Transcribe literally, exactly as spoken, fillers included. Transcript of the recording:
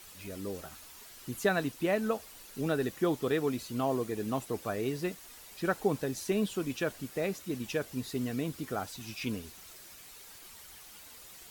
oggi allora. Tiziana Lippiello, una delle più autorevoli sinologhe del nostro paese, ci racconta il senso di certi testi e di certi insegnamenti classici cinesi.